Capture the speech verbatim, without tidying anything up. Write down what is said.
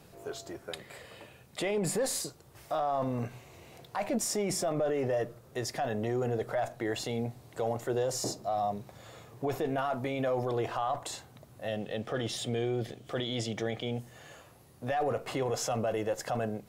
this, do you think? James, this, um, I could see somebody that is kind of new into the craft beer scene going for this. Um, with it not being overly hopped and, and pretty smooth, pretty easy drinking, that would appeal to somebody that's coming